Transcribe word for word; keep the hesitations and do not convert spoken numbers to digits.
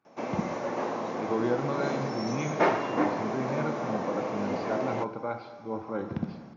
El gobierno debe imprimir suficiente dinero como para financiar las otras dos reglas.